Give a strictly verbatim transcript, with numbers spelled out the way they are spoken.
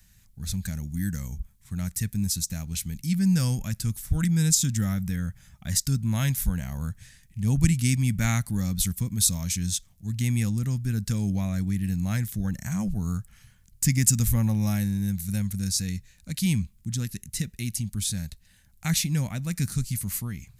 or some kind of weirdo for not tipping this establishment. Even though I took forty minutes to drive there, I stood in line for an hour. Nobody gave me back rubs or foot massages or gave me a little bit of dough while I waited in line for an hour to get to the front of the line, and then for them for them to say, Akeem, would you like to tip eighteen percent? Actually, no, I'd like a cookie for free.